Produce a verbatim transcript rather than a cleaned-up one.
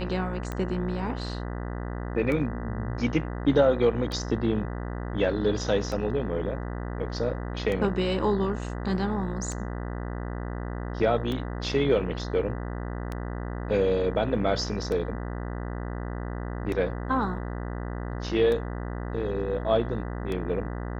görmek istediğin bir yer? Benim gidip bir daha görmek istediğim yerleri saysam oluyor mu öyle? Yoksa şey mi? Tabii olur. Neden olmasın? Ya bir şey görmek istiyorum. Ee, ben de Mersin'i sevdim. Bire. Aa, İkiye e, Aydın diyebilirim.